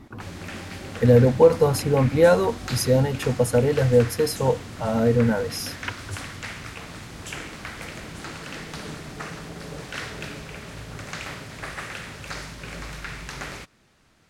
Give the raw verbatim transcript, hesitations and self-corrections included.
El aeropuerto ha sido ampliado y se han hecho pasarelas de acceso a aeronaves.